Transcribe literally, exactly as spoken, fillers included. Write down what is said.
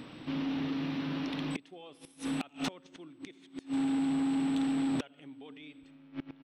It was a thoughtful gift that embodied